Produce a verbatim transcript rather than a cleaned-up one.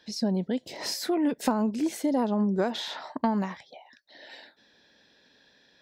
Puis sur les briques, sous le, enfin glisser la jambe gauche en arrière.